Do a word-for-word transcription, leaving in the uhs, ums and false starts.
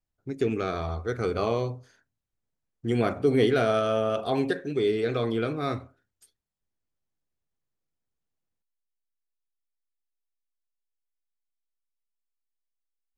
Nói chung là cái thời đó, nhưng mà tôi nghĩ là ông chắc cũng bị ăn đòn nhiều lắm ha.